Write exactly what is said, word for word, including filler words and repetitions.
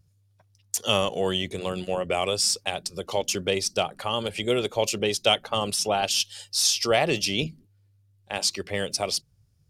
Uh, or you can learn more about us at the culture base dot com. If you go to the culture base dot com slash strategy, ask your parents how to